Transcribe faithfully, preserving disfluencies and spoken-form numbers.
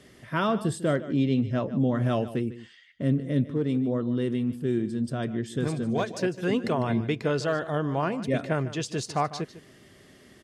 how to start eating health, more healthy and, and putting more living foods inside your system. And what to think on, because our, our minds yeah. become just as toxic